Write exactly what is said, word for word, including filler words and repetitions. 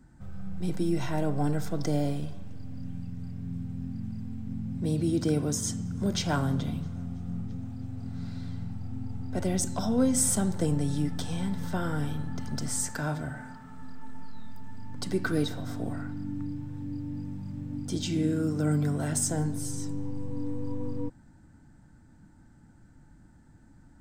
Maybe you had a wonderful day. Maybe your day was more challenging. But there's always something that you can find and discover to be grateful for. Did you learn your lessons?